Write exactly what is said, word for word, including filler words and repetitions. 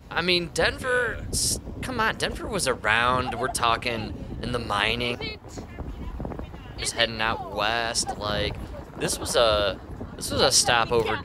I mean, Denver, come on, Denver was around. We're talking in the mining, just heading out west. Like, this was a, this was a stopover